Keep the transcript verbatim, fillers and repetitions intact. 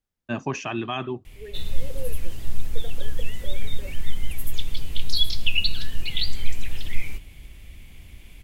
نخش على اللي بعده.